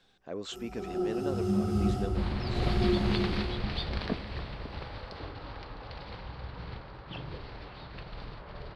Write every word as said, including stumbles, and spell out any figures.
I will speak of him in another part of these memoirs.